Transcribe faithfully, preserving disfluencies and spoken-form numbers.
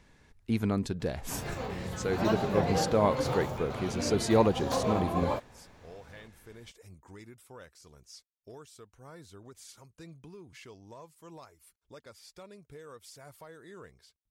even unto death. So if you look at Rodney Stark's great book, he's a sociologist, not even a... All hand-finished and graded for excellence. Or surprise her with something blue she'll love for life, like a stunning pair of sapphire earrings.